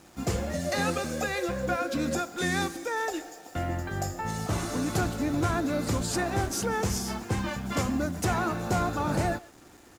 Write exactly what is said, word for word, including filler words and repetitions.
Everything about you's uplifting. When you touch me, mine is so senseless. From the top of my head